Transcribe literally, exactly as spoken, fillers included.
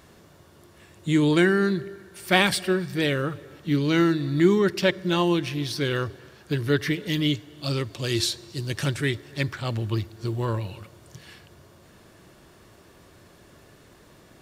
You learn faster there, you learn newer technologies there than virtually any other place in the country and probably the world.